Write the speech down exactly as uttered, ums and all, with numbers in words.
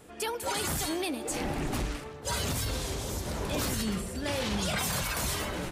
Don't waste a minute. Enemy slain.